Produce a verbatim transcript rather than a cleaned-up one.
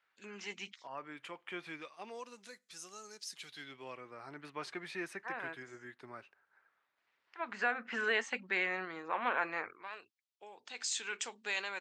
İncedik. Abi çok kötüydü ama orada direkt pizzaların hepsi kötüydü bu arada. Hani biz başka bir şey yesek de evet. kötüydü büyük ihtimal. Ama güzel bir pizza yesek beğenir miyiz? Ama hani ben o tekstürü çok beğenemedim.